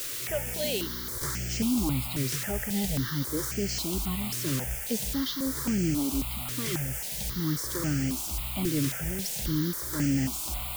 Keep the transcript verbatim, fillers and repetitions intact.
complete. Shea Moisture's coconut and hibiscus shea butter soap is specially formulated to cleanse, moisturize, and improve skin's firmness.